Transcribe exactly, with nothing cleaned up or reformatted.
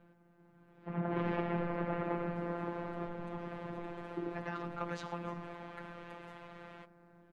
Natakot ka ba sa kulong?